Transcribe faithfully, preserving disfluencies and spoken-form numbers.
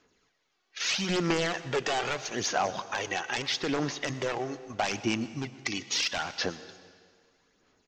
Vielmehr bedarf es auch einer Einstellungsänderung bei den Mitgliedstaaten.